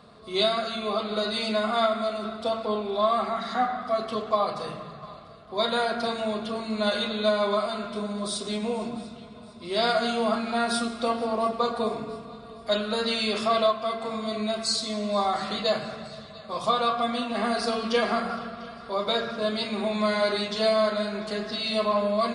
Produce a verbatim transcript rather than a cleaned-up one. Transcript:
يا أيها الذين آمنوا اتقوا الله حق تقاته ولا تموتن إلا وأنتم مسلمون يا أيها الناس اتقوا ربكم الذي خلقكم من نفس واحدة وخلق منها زوجها وبث منهما رجالا كثيرا